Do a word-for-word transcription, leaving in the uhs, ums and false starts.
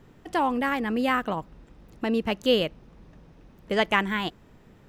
จองได้นะไม่ยากหรอกมันมีแพ็กเกจเดี๋ยวจัดการให้